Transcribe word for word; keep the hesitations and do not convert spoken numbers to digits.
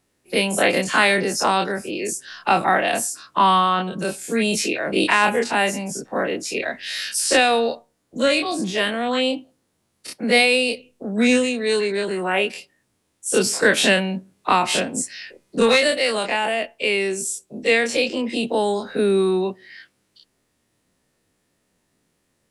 things like entire discographies of artists on the free tier, the advertising supported tier. So labels generally, they really, really, really like subscription options. The way that they look at it is they're taking people who